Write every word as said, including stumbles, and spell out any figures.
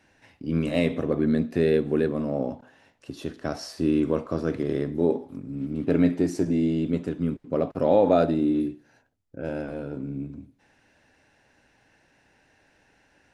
I miei probabilmente volevano che cercassi qualcosa che boh, mi permettesse di mettermi un po' alla prova, di, ehm,